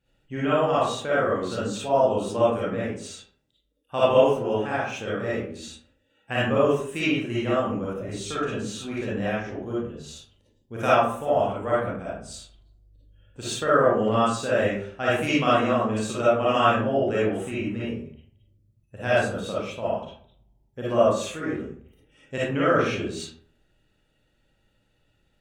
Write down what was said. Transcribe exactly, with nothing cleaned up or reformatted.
You know how sparrows and swallows love their mates, how both will hatch their eggs, and both feed the young with a certain sweet and natural goodness, without thought of recompense. The sparrow will not say, I feed my young so that when I am old they will feed me. It has no such thought. It loves freely. It nourishes